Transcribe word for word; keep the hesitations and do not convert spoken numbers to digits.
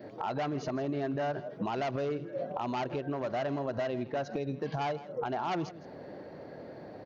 આગામી સમયની અંદર માલાભાઈ આ માર્કેટનો વધારેમાં વધારે વિકાસ કઈ રીતે થાય અને આ